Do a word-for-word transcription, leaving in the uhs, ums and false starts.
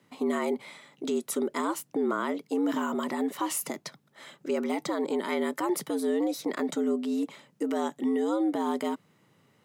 hinein, die zum ersten Mal im Ramadan fastet. Wir blättern in einer ganz persönlichen Anthologie über Nürnberger